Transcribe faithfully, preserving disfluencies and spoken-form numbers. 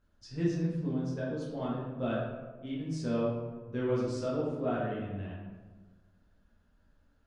his influence that was wanted, but even so, there was a subtle flattery in that.